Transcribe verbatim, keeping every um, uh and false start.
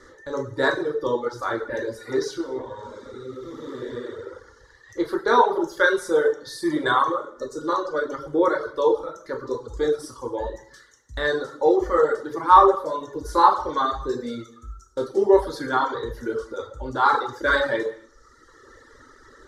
En op dertien oktober sta ik tijdens History. Ik vertel over het venster Suriname. Dat is het land waar ik ben geboren en getogen. Ik heb er tot mijn twintigste gewoond. En over de verhalen van tot slaafgemaakten die het oerwoud van Suriname invluchten. Om daar in vrijheid